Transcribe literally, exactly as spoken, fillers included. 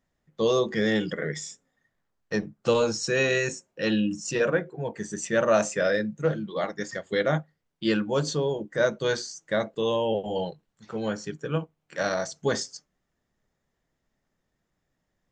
todo quede al revés. Entonces, el cierre como que se cierra hacia adentro en lugar de hacia afuera y el bolso queda todo, es, queda todo, ¿cómo decírtelo? Queda expuesto.